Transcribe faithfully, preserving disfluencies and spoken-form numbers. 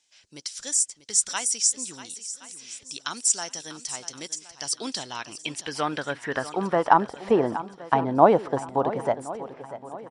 Mit Frist bis dreißigsten Juni. Die Amtsleiterin teilte mit, dass Unterlagen, insbesondere für das Umweltamt, fehlen. Eine neue Frist wurde gesetzt.